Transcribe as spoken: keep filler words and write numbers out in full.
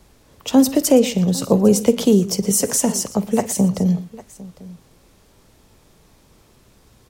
Transportation was always the key to the success of Lexington.